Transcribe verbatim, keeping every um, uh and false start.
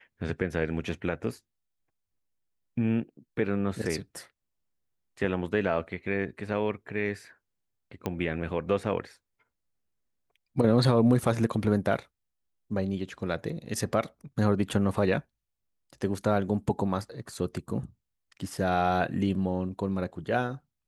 No sé pensar en muchos platos, mm, pero no sé. Decirte. Si hablamos de helado, ¿qué crees, qué sabor crees que combinan mejor? Dos sabores. Bueno, un sabor muy fácil de complementar. Vainilla y chocolate. Ese par, mejor dicho, no falla. Si te gusta algo un poco más exótico, quizá limón con maracuyá.